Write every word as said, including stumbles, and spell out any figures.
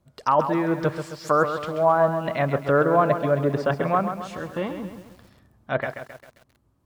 I'll do the first one and the third one if you want to do the second one. Sure thing. Okay.